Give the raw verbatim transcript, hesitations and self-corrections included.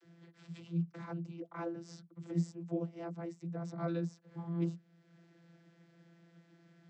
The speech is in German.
Wie kann die alles wissen? Woher weiß sie das alles? Ich